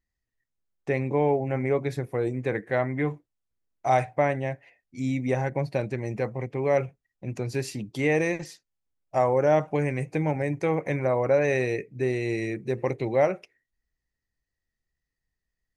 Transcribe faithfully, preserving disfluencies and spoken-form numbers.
Tengo un amigo que se fue de intercambio a España y viaja constantemente a Portugal. Entonces, si quieres, ahora, pues en este momento, en la hora de, de, de Portugal,